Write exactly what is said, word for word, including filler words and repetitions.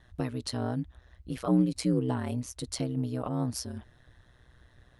by return, if only two lines to tell me your answer.